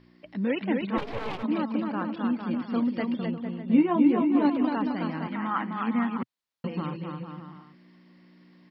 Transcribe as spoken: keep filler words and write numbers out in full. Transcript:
အမေရိကန်ပြည်ထောင်စုကုလသမဂ္ဂခရီးစဉ်အဆုံးမသတ်ခင်နယူးယောက်မြို့ကုလသမဂ္ဂဆိုင်ရာမြန်မာအမြဲတမ်းကိုယ်စားလှယ်